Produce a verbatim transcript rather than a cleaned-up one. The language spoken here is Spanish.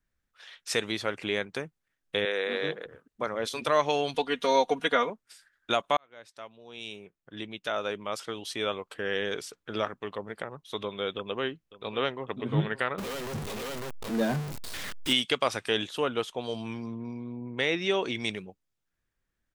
servicio al cliente. Eh, Ujú. bueno, es un trabajo un poquito complicado. La paga está muy limitada y más reducida a lo que es la República Dominicana, so, donde, donde, voy, donde vengo, República Ujú. Dominicana. Ya. ¿Y qué pasa? Que el sueldo es como medio y mínimo.